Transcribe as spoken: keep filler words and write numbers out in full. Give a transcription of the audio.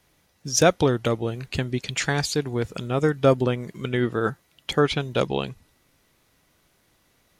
Zepler doubling can be contrasted with another doubling maneuver, Turton doubling.